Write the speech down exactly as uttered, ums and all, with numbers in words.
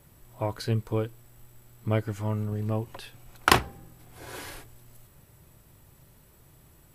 aux input, microphone remote.